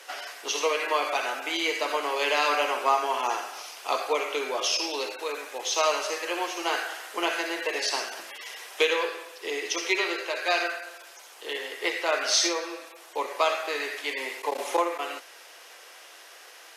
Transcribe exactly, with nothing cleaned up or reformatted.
Nosotros venimos de Panambí, estamos en Oberá, ahora nos vamos a, a Puerto Iguazú, después en Posadas, ¿sí? Tenemos una, una agenda interesante. Pero eh, yo quiero destacar eh, esta visión por parte de quienes conforman